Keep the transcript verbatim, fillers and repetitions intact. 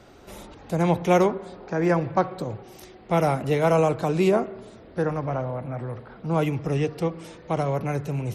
Tenemos claro que había un pacto para llegar a la alcaldía, pero no para gobernar Lorca. No hay un proyecto para gobernar este municipio.